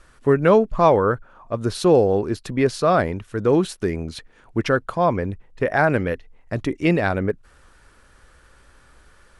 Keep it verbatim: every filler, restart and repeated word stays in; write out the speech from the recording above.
For no power of the soul is to be assigned for those things which are common to animate and to inanimate